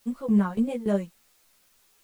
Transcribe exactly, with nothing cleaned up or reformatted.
cũng không nói nên lời.